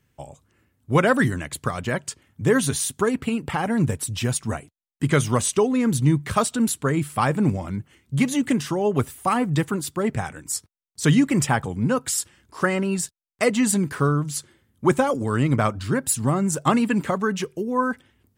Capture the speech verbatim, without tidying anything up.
Whatever your next project, there's a spray paint pattern that's just right. Because Rust-Oleum's new Custom Spray five in one gives you control with five different spray patterns. So you can tackle nooks, crannies, edges, and curves without worrying about drips, runs, uneven coverage, or